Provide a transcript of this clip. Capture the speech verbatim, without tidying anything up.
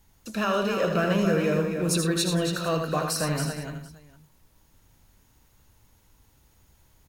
The municipality of Banayoyo was originally called Baksayan.